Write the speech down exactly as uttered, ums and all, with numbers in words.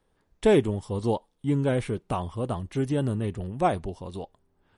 这种合作应该是党和党之间的那种外部合作，